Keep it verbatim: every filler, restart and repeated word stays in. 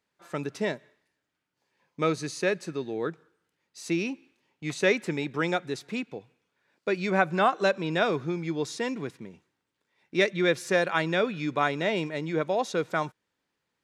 from the tent. Moses said to the Lord, "See, you say to me, 'Bring up this people,' but you have not let me know whom you will send with me. Yet you have said, 'I know you by name,' and you have also found